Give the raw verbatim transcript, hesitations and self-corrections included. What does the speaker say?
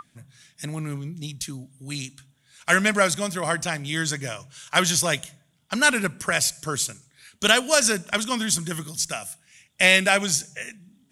and when we need to weep. I remember I was going through a hard time years ago. I was just like, I'm not a depressed person, but I was a, I was going through some difficult stuff. And I was